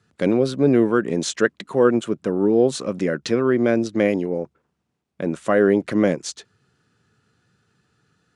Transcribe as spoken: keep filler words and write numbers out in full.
gun was maneuvered in strict accordance with the rules of the Artilleryman's Manual, and the firing commenced.